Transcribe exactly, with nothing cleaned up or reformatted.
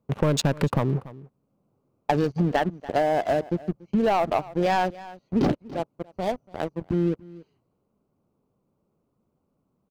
Vorentscheid gekommen. Also es ist ein ganz äh, diffiziler und auch sehr schwieriger Prozess. Also die